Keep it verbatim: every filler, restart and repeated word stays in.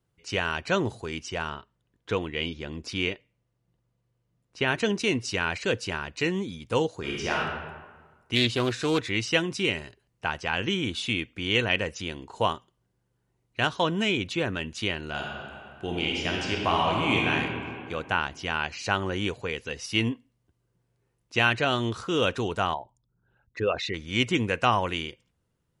贾政回家，众人迎接。贾政见贾赦、贾珍已都回家，弟兄叔侄相见，大家立叙别来的景况。然后内眷们见了，不免想起宝玉来，又大家伤了一会子心。贾政喝住道：“这是一定的道理。